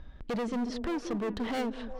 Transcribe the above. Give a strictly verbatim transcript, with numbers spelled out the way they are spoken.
It is indispensable to have